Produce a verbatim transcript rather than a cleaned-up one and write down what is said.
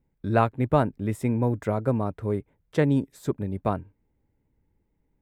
ꯂꯥꯈ ꯅꯤꯄꯥꯟ ꯂꯤꯁꯤꯡ ꯃꯧꯗ꯭ꯔꯥꯒ ꯃꯥꯊꯣꯏ ꯆꯅꯤ ꯁꯨꯞꯅ ꯅꯤꯄꯥꯟ